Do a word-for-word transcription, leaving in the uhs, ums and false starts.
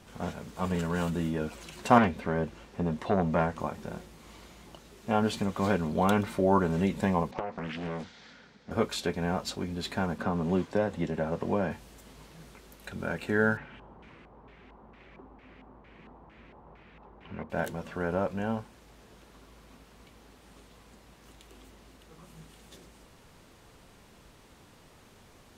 I, I mean around the uh, tying thread, and then pull them back like that. Now I'm just going to go ahead and wind forward, and the neat thing on the popper is, you know, the hook's sticking out, so we can just kind of come and loop that to get it out of the way. Come back here. I'm going to back my thread up now.